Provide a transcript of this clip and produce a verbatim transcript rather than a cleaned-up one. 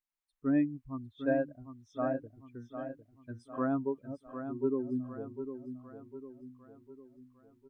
sprang upon the shed outside of the church, and scrambled up the little window.